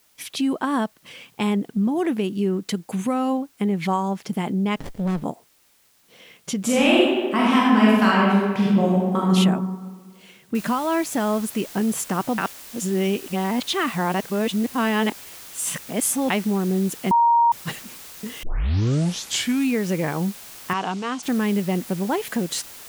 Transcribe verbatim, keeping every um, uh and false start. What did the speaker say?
lift you up and motivate you to grow and evolve to that next level. Today, I have my five people on the show. We call ourselves the Unstoppable Five Mormons. And two years ago, at a mastermind event for the Life Coach,